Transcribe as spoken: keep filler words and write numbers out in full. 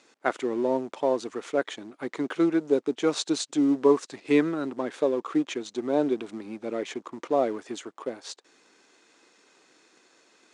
After a long pause of reflection, I concluded that the justice due both to him and my fellow creatures demanded of me that I should comply with his request.